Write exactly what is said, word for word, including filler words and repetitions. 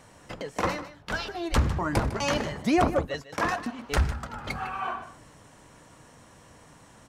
Sam, I need it for an upgrade. Deal for this.